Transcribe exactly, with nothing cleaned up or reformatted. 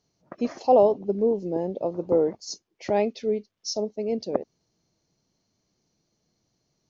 He followed the movement of the birds, trying to read something into it.